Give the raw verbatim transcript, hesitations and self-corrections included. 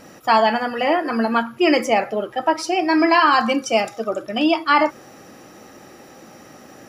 സാധാരണ നമ്മൾ നമ്മൾ മത്തിയാണ് ചേർത്ത് കൊടുക്കുക. പക്ഷേ നമ്മൾ ആദ്യം ചേർത്ത് കൊടുക്കണം ഈ അര